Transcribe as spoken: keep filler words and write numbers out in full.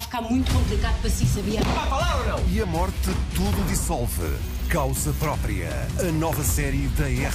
Ficar muito complicado para si, sabia? Vai falar ou não? E a morte tudo dissolve. Causa Própria. A nova série da R